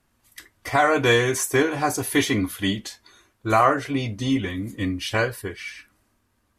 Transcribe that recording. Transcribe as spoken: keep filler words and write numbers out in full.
Carradale still has a fishing fleet, largely dealing in shellfish.